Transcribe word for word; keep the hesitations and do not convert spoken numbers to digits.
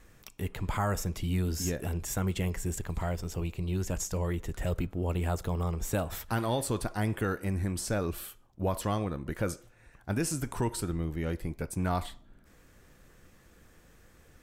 a comparison to use, yeah. and Sammy Jenkins is the comparison, so he can use that story to tell people what he has going on himself, and also to anchor in himself what's wrong with him. Because, and this is the crux of the movie, I think, that's not